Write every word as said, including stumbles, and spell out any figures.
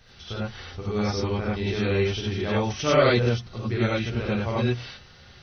Do kogo nas sobota w niedzielę jeszcze się działo. Wczoraj też odbieraliśmy telefony.